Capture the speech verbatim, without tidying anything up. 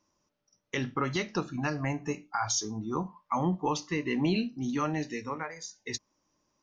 El proyecto finalmente ascendió a un coste de mil millones de dólares estadounidenses.